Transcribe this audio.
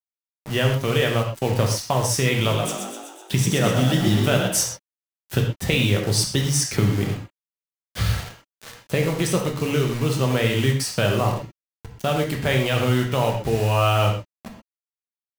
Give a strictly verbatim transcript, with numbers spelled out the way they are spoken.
jämför det med att folk har fan seglat, riskerat livet för te och spiskummi. Tänk om Christopher Columbus var med i Lyxfällan. Så här mycket pengar har gjort av på uh,